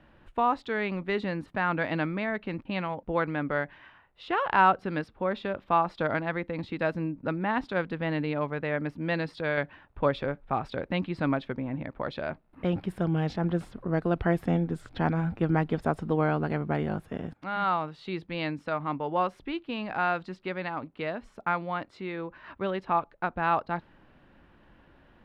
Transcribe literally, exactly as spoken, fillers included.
Fostering Vision's founder and American panel board member. Shout out to Miss Portia Foster on everything she does, and the Master of Divinity over there, Miss Minister Portia Foster. Thank you so much for being here, Portia. Thank you so much. I'm just a regular person, just trying to give my gifts out to the world like everybody else is. Oh, she's being so humble. Well, speaking of just giving out gifts, I want to really talk about Doctor